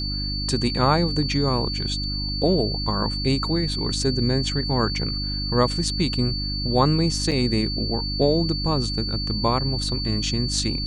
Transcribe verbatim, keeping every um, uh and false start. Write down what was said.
to the eye of the geologist, all are of aqueous or sedimentary origin. Roughly speaking, one may say they were all deposited at the bottom of some ancient sea.